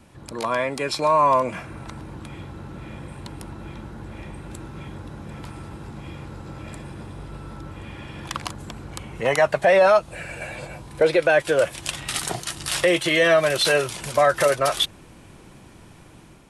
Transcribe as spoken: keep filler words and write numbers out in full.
The line gets long. Yeah, I got the payout. Let's get back to the A T M and it says barcode not